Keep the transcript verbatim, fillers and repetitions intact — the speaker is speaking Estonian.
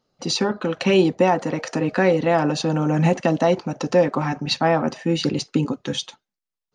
Circle K peadirektori Kai Realo sõnul on hetkel täitmata töökohad, mis vajavad füüsilist pingutust.